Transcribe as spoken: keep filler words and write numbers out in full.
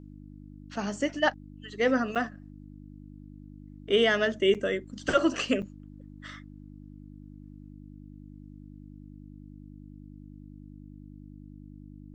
فحسيت لا، مش جايبه همها. ايه عملت ايه طيب؟ كنت بتاخد كام؟